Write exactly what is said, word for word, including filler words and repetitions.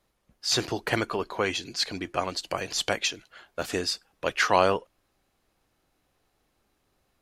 Simple chemical equations can be balanced by inspection, that is, by trial